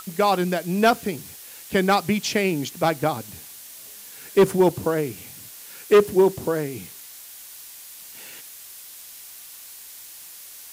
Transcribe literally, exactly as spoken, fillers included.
God, and that nothing cannot be changed by God. If we'll pray. If we'll pray.